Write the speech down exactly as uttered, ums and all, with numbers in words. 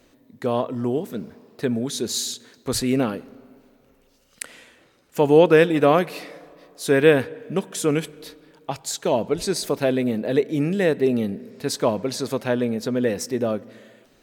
ga loven til Moses på Sinai. For vår del i dag så er det nok så nytt at skapelsesfortellingen, eller innledningen til skapelsesfortellingen som vi leste i dag,